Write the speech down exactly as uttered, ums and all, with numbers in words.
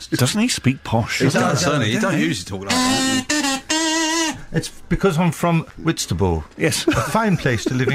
Doesn't he speak posh? He does, doesn't he? He don't usually talk like that. It's because I'm from Whitstable. Yes. A fine place to live in.